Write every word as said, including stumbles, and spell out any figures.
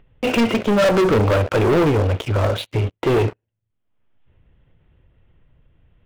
定型的な部分がやっぱり多いような気がしていて、